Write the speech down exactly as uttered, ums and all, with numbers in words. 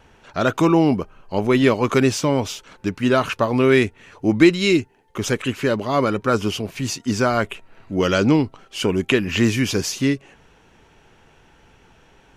à la colombe envoyée en reconnaissance depuis l'arche par Noé, au bélier que sacrifiait Abraham à la place de son fils Isaac, ou à l'ânon sur lequel Jésus s'assied,